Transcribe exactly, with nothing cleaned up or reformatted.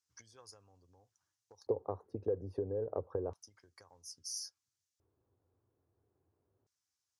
Plusieurs amendements portant article additionnel après l'article quarante-six.